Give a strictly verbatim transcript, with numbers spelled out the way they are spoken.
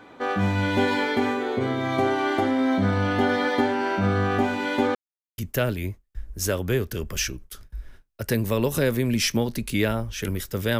דיגיטלי זה הרבה יותר פשוט. אתם כבר לא חייבים לשמור תיקייה של מכתבי